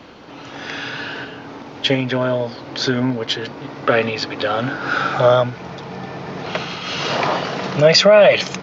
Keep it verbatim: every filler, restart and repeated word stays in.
change oil soon, which it probably needs to be done. Um, nice ride.